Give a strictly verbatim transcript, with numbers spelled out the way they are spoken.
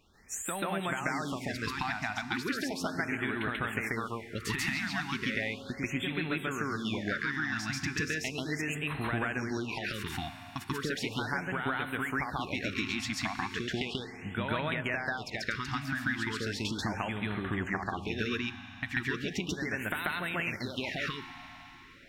so, so much, much value from this podcast. I wish there was something I could do to return the favor. Well, today's your lucky day because you can leave us a review wherever you're listening to this, and it is incredibly helpful. Of course, if you haven't grabbed a free copy of the H T C Profit Toolkit, go and get that. It's got tons of free resources to help you improve your profitability. If you're looking to get in the fast lane and get help